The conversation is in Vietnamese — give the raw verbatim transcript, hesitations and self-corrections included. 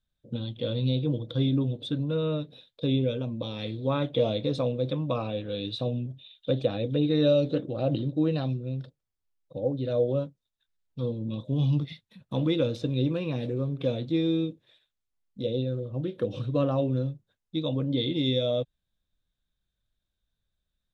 Nè, trời ngay cái mùa thi luôn, học sinh nó thi rồi làm bài quá trời, cái xong phải chấm bài, rồi xong phải chạy mấy cái ờ, kết quả điểm cuối năm nữa. Khổ gì đâu á. Ừ, mà cũng không biết không biết là xin nghỉ mấy ngày được không trời chứ, vậy không biết trụ được bao lâu nữa. Chứ còn bên dĩ thì ờ,